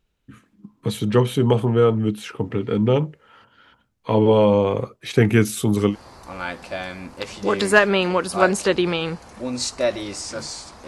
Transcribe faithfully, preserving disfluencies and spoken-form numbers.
Was für Jobs wir machen werden, wird sich komplett ändern. Aber ich denke jetzt zu unserer. Like, um, if you What do does that mean? What does like, one steady mean? One steady is just